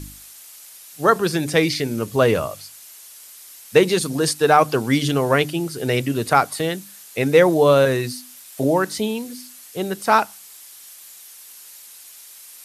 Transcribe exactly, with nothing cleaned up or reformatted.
representation in the playoffs. They just listed out the regional rankings and they do the top ten. And there was four teams in the top